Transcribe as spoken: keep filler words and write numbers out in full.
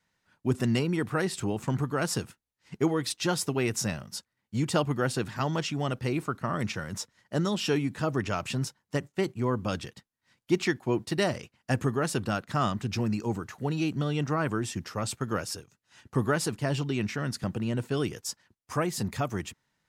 with the Name Your Price tool from Progressive. It works just the way it sounds. You tell Progressive how much you want to pay for car insurance, and they'll show you coverage options that fit your budget. Get your quote today at Progressive dot com to join the over twenty-eight million drivers who trust Progressive. Progressive Casualty Insurance Company and Affiliates. Price and coverage